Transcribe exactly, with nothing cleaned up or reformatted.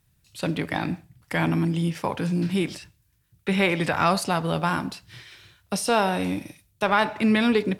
som det jo gerne gør, når man lige får det sådan helt behageligt og afslappet og varmt. Og så, øh, der var en mellemliggende